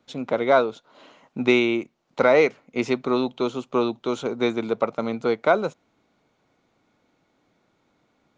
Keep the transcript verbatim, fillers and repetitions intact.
encargados de traer ese producto, esos productos desde el departamento de Caldas.